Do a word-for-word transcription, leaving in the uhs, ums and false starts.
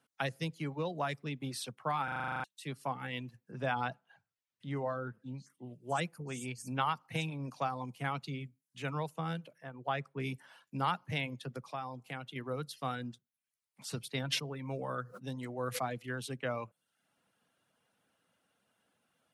I think you will likely be surprised to find that you are likely not paying Clallam County General Fund and likely not paying to the Clallam County Roads Fund substantially more than you were five years ago.